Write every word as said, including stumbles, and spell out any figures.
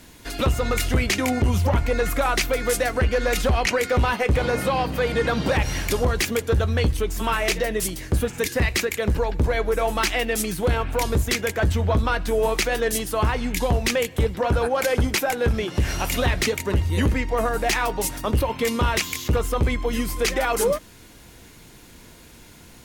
Plus I'm a street dude who's rocking his God's favorite. That regular jawbreaker, my hecklers all faded. I'm back, the wordsmith of the matrix, my identity. Switched to tactic and broke bread with all my enemies. Where I'm from it's either Cachuamato or felony. So how you gon' make it, brother? What are you telling me? I slap different, you people heard the album. I'm talking my sh*, cause some people used to doubt him.